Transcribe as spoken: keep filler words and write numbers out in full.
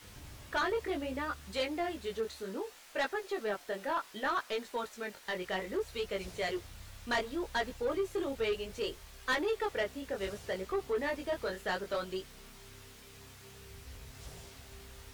కాలక్రమేణా జెండాయ్ జుజుట్సును ప్రపంచవ్యాప్తంగా law enforcement అధికారులు స్వీకరించారు మరియు అది పోలీసులు ఉపయోగించే అనేక ప్రతీక వ్యవస్థలకు పునాదిగా కొనసాగుతోంది.